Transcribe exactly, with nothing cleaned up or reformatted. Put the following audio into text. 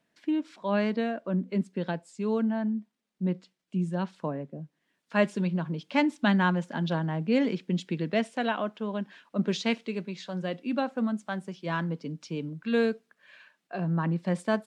viel Freude und Inspirationen mit dieser Folge. Falls du mich noch nicht kennst, mein Name ist Anjana Gill, ich bin Spiegel-Bestseller-Autorin und beschäftige mich schon seit über fünfundzwanzig Jahren mit den Themen Glück, Manifestation,